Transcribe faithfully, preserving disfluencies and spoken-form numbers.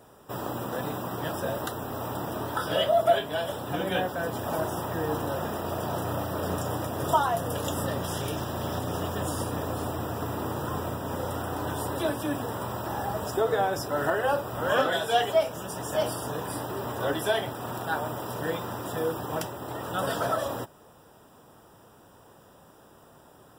Ready? Get set. Ready? Good, got it. How many night badge class periods are there? Five. Six. Two, two. Let's go, guys. Hurry up. Hurry up. thirty seconds. Six. Six. Six. thirty seconds. That one. Three, two, one. Nothing.